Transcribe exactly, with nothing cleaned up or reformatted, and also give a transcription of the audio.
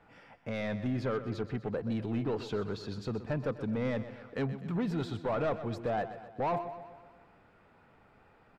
And these are these are people that need legal services. And so the pent-up demand, and the reason this was brought up was that while